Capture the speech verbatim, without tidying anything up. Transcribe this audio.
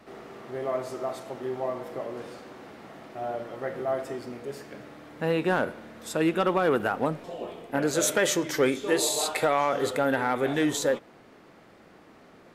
Realise that that's probably why we've got all this um, irregularities in the disc. There you go. So you got away with that one. And as a special treat, this car is going to have a new set